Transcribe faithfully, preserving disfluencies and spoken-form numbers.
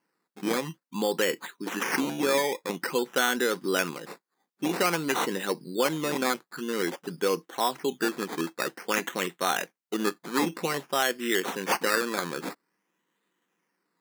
Jan Malbec, who's the C E O and co-founder of Lemless. He's on a mission to help one million entrepreneurs to build profitable businesses by twenty twenty-five, in the three point five years since starting Lemless.